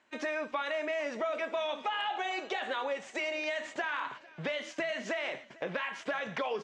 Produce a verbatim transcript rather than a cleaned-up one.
To find him is broken for fabric gas. Now it's city and star. This is it. That's the ghost.